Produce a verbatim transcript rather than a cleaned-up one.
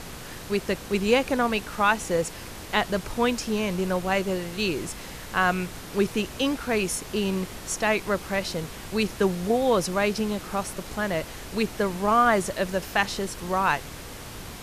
with the with the economic crisis at the pointy end in the way that it is, um, with the increase in state repression, with the wars raging across the planet, with the rise of the fascist right,